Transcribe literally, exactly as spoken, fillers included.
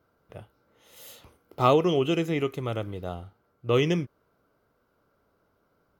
바울은 오 절에서 이렇게 말합니다. 너희는